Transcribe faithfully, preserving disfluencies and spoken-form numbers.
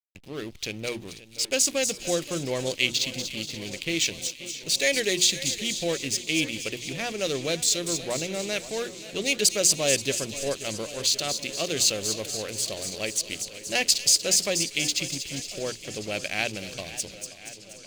group to no group. Specify the port for normal H T T P communications. The standard H T T P port is eighty, but if you have another web server running on that port, you'll need to specify a different port number or stop the other server before installing Lightspeed. Next, specify the H T T P port for the web admin console.